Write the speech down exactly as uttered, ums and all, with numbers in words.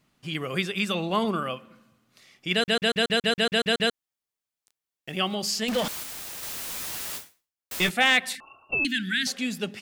hero. He's, he's a loner. Of, he does, does, does, does, does, does, does, and he almost single. In fact, he even rescues the people